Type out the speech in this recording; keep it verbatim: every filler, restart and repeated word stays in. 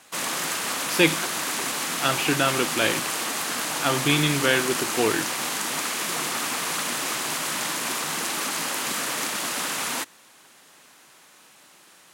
Sick, Amsterdam replied. I've been in bed with a cold.